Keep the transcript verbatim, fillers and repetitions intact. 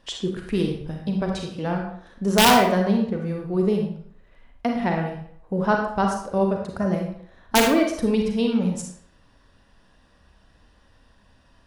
Duke Philip, in particular, desired an interview with him, and Harry, who had passed over to Calais, agreed to meet him instead.